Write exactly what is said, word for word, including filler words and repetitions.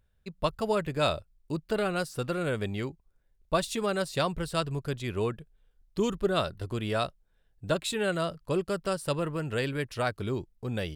పక్కవాటుగా ఉత్తరాన southern avenue, పశ్చిమాన Shyamprasad Mukherjee road, తూర్పున ధకురియా, దక్షిణాన కోల్కతా సబర్బన్ రైల్వే ట్రాకులు ఉన్నాయి.